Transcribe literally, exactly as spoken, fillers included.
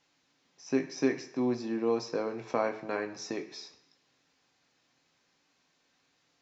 six six two zero seven five nine six